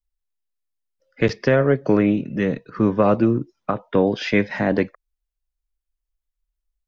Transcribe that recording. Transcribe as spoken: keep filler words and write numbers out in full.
Historically, the Huvadu atoll chief had a